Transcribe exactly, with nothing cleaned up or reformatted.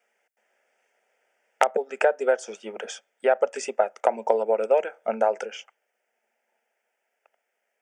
Ha publicat diversos llibres i ha participat com a col·laboradora en d'altres.